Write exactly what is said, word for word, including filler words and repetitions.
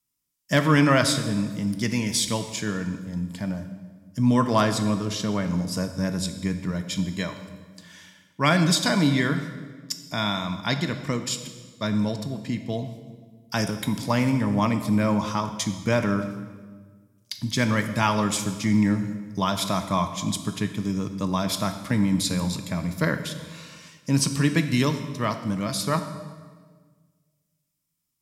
ever interested in, in getting a sculpture and, and kind of immortalizing one of those show animals, that, that is a good direction to go. Ryan, this time of year, um, I get approached by multiple people either complaining or wanting to know how to better generate dollars for junior livestock auctions, particularly the, the livestock premium sales at county fairs. And it's a pretty big deal throughout the Midwest, throughout